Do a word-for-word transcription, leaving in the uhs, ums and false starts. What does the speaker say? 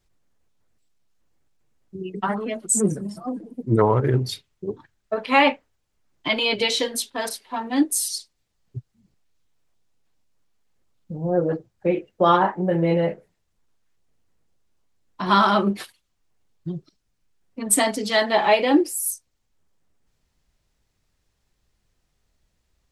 The audience? No audience. Okay. Any additions, postponements? More with great plot in the minute. Um, consent agenda items.